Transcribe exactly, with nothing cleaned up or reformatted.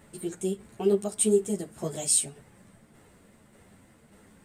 difficulté en opportunité de progression.